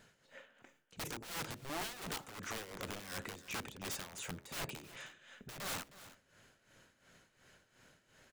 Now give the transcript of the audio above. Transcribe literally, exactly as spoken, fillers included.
If the world had known about the withdrawal of America's Jupiter missiles from Turkey, but